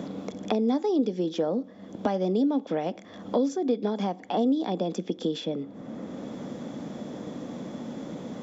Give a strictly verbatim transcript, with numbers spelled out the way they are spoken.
Another individual, by the name of Greg, also did not have any identification.